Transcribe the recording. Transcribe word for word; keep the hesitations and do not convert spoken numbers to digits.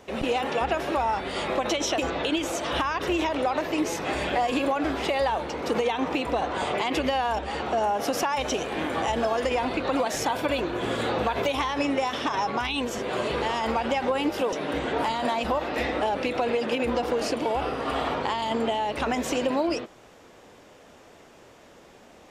He had a lot of uh, potential. In his heart, he had a lot of things uh, he wanted to tell out to the young people and to the uh, society and all the young people who are suffering, what they have in their minds and what they are going through. And I hope uh, people will give him the full support and uh, come and see the movie.